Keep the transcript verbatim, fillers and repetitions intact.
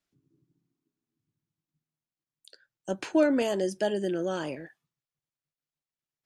A poor man is better than a liar.